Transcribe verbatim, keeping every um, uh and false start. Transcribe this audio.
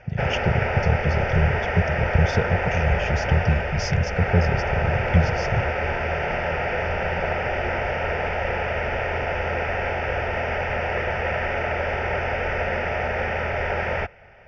Что я хотел бы затронуть в этом вопросе окружающей среды и сельскохозяйственного кризиса.